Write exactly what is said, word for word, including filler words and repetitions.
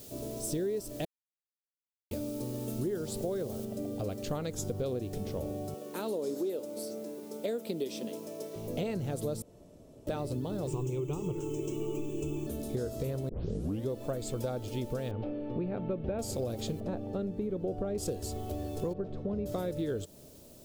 Sirius X M, rear spoiler, electronic stability control, alloy wheels, air conditioning, and has less than one thousand miles on the odometer. Here at Family Rego Chrysler Dodge Jeep Ram, we have the best selection at unbeatable prices. For over twenty-five years,